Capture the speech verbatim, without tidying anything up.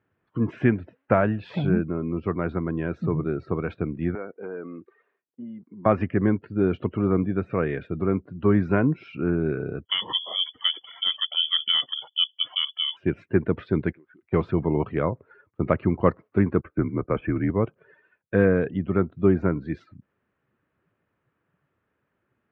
conhecendo detalhes no, nos jornais da manhã sobre, sobre esta medida. Um, e, basicamente, a estrutura da medida será esta. Durante dois anos, uh, ser setenta por cento daquilo que é o seu valor real. Portanto, há aqui um corte de trinta por cento na taxa Euribor. Uh, e durante dois anos isso